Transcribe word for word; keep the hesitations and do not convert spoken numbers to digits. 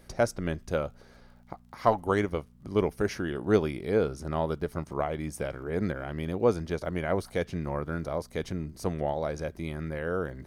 testament to how great of a little fishery it really is and all the different varieties that are in there. I mean, it wasn't just, I mean, I was catching northerns, I was catching some walleyes at the end there, and